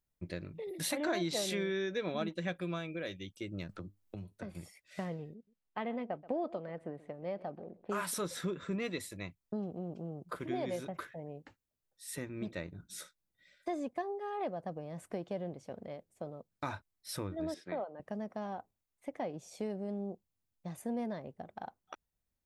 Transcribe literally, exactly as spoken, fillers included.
みたいな。世界一周でも割とひゃくまんえんぐらいで行けんやと思ったよね。確かに。あれなんかボートのやつですよね、多分。あ、そうです。船ですね。うんうんうん。クルーズ確かに船みたいな。時間があれば多分安く行けるんでしょうね。その、あ、そうですね。普通の人はなかなか世界一周分休めないから。